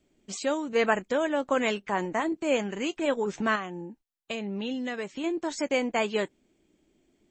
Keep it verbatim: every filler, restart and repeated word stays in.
Show de Bartolo con el cantante Enrique Guzmán. En mil novecientos setenta y ocho.